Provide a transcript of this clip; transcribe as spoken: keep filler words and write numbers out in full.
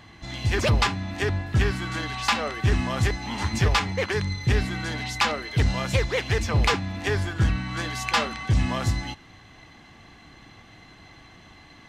Here's a little story that must be told. Here's a little story that must be told. Here's a little story that must be